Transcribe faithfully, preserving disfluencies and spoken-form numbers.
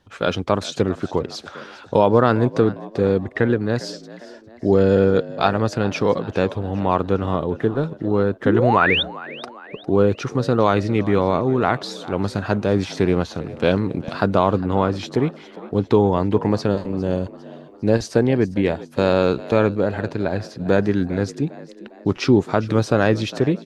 عشان تعرف تشتغل فيه كويس. هو عبارة عن ان انت بت... بتكلم ناس وعلى مثلا شقق بتاعتهم هم عارضينها او كده، وتكلمهم عليها وتشوف مثلا لو عايزين يبيعوا او العكس، لو مثلا حد عايز يشتري مثلا، فاهم، حد عارض ان هو عايز يشتري وانتوا عندكم مثلا آه، ناس تانية بتبيع، فتعرض بقى الحاجات اللي عايز تتباع دي للناس دي، وتشوف حد مثلا عايز يشتري